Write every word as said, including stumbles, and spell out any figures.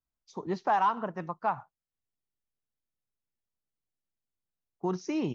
सो- जिस पे आराम करते हैं, पक्का? कुर्सी?